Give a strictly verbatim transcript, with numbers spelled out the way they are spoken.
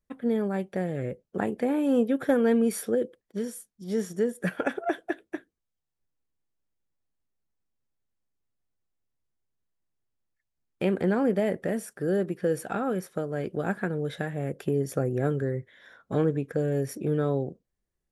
happening like that? Like, dang, you couldn't let me slip just just this. And, and not only that, that's good because I always felt like, well, I kind of wish I had kids like younger, only because, you know.